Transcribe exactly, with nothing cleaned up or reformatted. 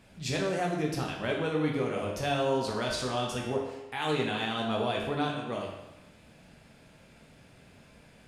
generally have a good time, right? Whether we go to hotels or restaurants, like we're, Allie and I, Allie and my wife, we're not, we're like,